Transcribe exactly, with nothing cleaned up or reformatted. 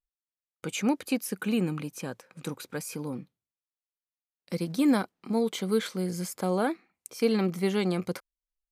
«Почему птицы клином летят?» — вдруг спросил он. Регина молча вышла из-за стола, сильным движением подхватила